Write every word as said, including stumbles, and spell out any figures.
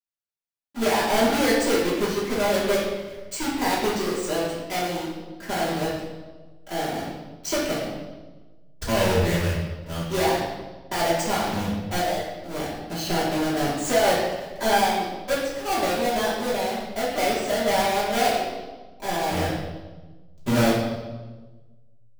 Yeah, and here too, because you can only get two packages of any kind of uh, chicken. Oh, really? Oh. Yeah, at a time. Mm. At a, yeah, a shotgun of that. So, um, it's common, you know, you know, okay, so now I'm ready. Um, yeah. You know,